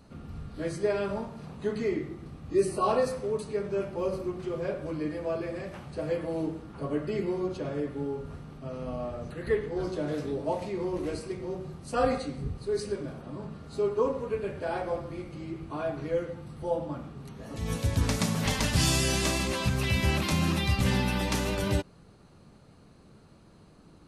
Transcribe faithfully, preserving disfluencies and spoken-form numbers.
मैं इसलिए आया हूं क्योंकि ये सारे स्पोर्ट्स के अंदर पर्ल्स ग्रुप जो है वो लेने वाले हैं, चाहे वो कबड्डी हो, चाहे वो आ, क्रिकेट हो, चाहे वो हॉकी हो, रेसलिंग हो, सारी चीजें। सो so, इसलिए मैं आया हूं। So don't put it a tag on me कि I am here for money.